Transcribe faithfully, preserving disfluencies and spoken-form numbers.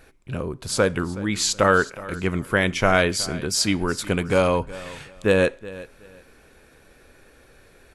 you know, decide to restart a given franchise and to see where it's going to go, that